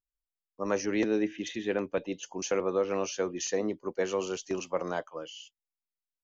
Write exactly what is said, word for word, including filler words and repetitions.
La majoria d'edificis eren petits, conservadors en el seu disseny i propers als estils vernacles.